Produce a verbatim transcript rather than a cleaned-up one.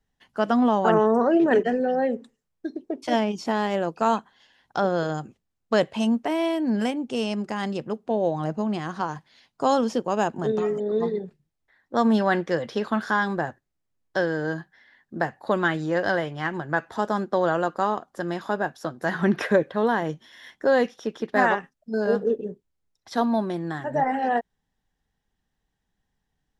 ก็ต้องรออ๋อวันเอ้ยเหมือนกันเลย ใช่ใช่แล้วก็เออเปิดเพลงเต้นเล่นเกมการเหยียบลูกโป่งอะไรพวกเนี้ยค่ะก็รู้สึกว่าแบบเหมื อือนตอนเด็กเรามเรามีวันเกิดที่ค่อนข้างแบบเออแบบคนมาเยอะอะไรเงี้ยเหมือนแบบพอตอนโตแล้วเราก็จะไม่ค่อยแบบสนใจวันเกิดเท่าไหร่ก็เลยคิดคิดไปค่ะว่าเอออืมอืมอืมชอบโมเมนต์นั้น เข้าใจเลย